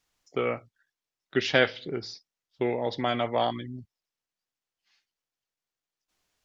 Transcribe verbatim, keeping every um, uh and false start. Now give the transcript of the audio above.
äh, Geschäft ist, so aus meiner Wahrnehmung.